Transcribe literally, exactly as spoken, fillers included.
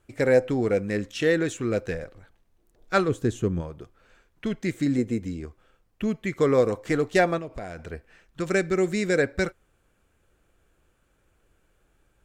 creature nel cielo e sulla terra. Allo stesso modo, tutti i figli di Dio, tutti coloro che lo chiamano Padre, dovrebbero vivere per